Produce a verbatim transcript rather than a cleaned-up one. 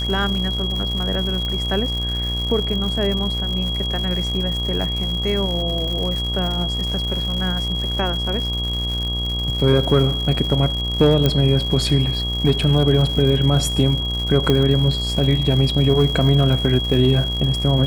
láminas o algunas maderas de los cristales, porque no sabemos también qué tan agresiva esté la gente o, o estas, estas personas infectadas, ¿sabes? Estoy de acuerdo, hay que tomar todas las medidas posibles. De hecho, no deberíamos perder más tiempo. Creo que deberíamos salir ya mismo. Yo voy camino a la ferretería en este momento.